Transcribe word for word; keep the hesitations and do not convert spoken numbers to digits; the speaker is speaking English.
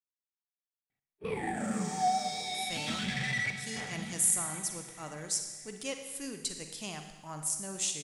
Fail. He and his sons, with others, would get food to the camp on snowshoes.